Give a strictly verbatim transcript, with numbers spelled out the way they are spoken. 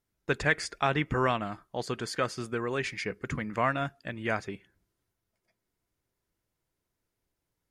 The text Adi Purana also discusses the relationship between Varna and Yati.